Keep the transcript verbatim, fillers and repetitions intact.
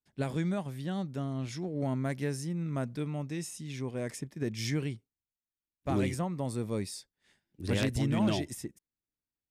La rumeur vient d'un jour où un magazine m'a demandé si j'aurais accepté d'être jury. Par oui. exemple, dans The Voice. J'ai dit non. non. C'est